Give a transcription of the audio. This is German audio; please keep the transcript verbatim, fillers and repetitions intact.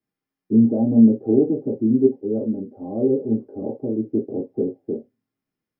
In seiner Methode verbindet er mentale und körperliche Prozesse.